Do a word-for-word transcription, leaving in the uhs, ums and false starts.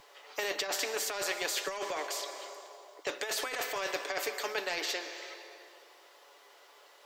and adjusting the size of your scroll box. The best way to find the perfect combination